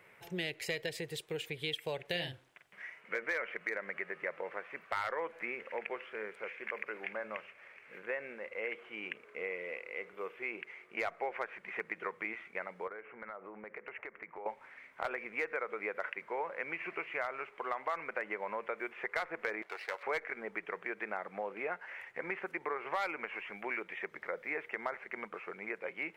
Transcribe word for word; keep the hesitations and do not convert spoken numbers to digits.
Με εξέταση της προσφυγής Φόρτε. Βεβαίως πήραμε και τέτοια απόφαση, παρότι όπως σας είπα προηγουμένως δεν έχει ε, εκδοθεί η απόφαση της Επιτροπής για να μπορέσουμε να δούμε και το σκεπτικό αλλά και ιδιαίτερα το διατακτικό. Εμείς ούτως ή άλλως προλαμβάνουμε τα γεγονότα, διότι σε κάθε περίπτωση αφού έκρινε η Επιτροπή ότι είναι αρμόδια, εμείς θα την προσβάλλουμε στο Συμβούλιο της Επικρατείας και μάλιστα και με προσωρινή διαταγή